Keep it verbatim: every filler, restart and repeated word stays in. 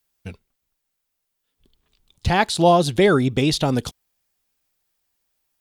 Tax laws vary based on the